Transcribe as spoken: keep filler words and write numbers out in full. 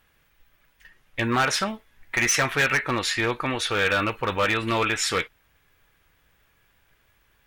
En marzo, Cristián fue reconocido como soberano por varios nobles suecos.